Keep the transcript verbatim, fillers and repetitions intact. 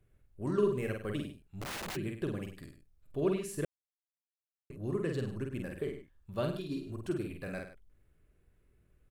உள்ளூர் நேரப்படி மாலை எட்டு மணிக்கு போலீஸ் சிறப்பு ஒரு டஜன் உறுப்பினர்கள் வங்கியை முற்றுகையிட்டனர்.